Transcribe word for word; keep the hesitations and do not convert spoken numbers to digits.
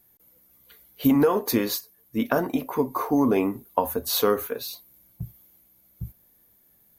He noticed the unequal cooling of its surface.